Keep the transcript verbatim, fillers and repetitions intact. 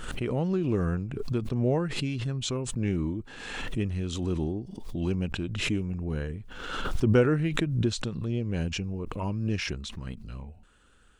He only learned that the more he himself knew in his little, limited human way, the better he could distantly imagine what omniscience might know.